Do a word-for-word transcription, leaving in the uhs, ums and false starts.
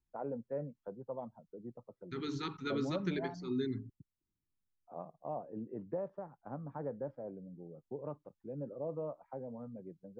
تتعلم تاني، فدي طبعا دي طاقه ده سلبيه. بالظبط ده بالظبط فالمهم اللي بيحصل يعني لنا. اه اه ال- الدافع اهم حاجه، الدافع اللي من جواك وارادتك، لان الاراده حاجه مهمه جدا. زي